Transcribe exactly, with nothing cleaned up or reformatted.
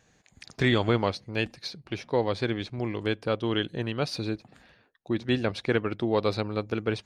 Trio on võimastanud näiteks Pliškova servis mullu V T A tuuril enim ässasid, kuid Williams-Gerber duo tasemel nad veel päris